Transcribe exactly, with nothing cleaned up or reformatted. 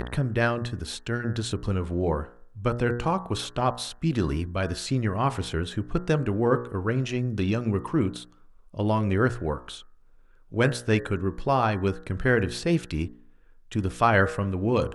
come down to the stern discipline of war, but their talk was stopped speedily by the senior officers who put them to work arranging the young recruits along the earthworks, whence they could reply with comparative safety to the fire from the wood.